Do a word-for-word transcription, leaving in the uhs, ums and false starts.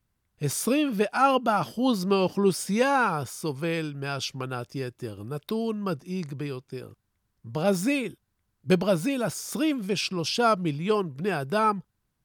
עשרים וארבעה אחוז מהאוכלוסייה סובל מהשמנת יתר, נתון מדאיג ביותר. ברזיל, בברזיל עשרים ושלושה מיליון בני אדם